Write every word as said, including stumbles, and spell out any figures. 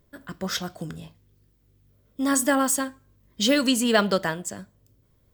a pošla ku mne. Nazdala sa, že ju vyzývam do tanca.